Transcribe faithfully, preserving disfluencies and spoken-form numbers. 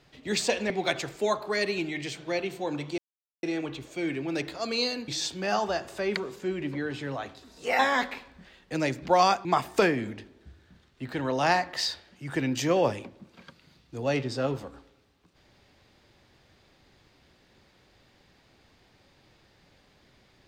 You're sitting there, you got your fork ready, and you're just ready for them to get in with your food. And when they come in, you smell that favorite food of yours. You're like, yuck. And they've brought my food. You can relax. You can enjoy. The wait is over.